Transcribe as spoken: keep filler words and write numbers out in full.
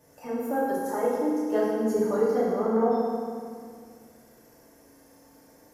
Kämpfer bezeichnet, gelten sie heute nur noch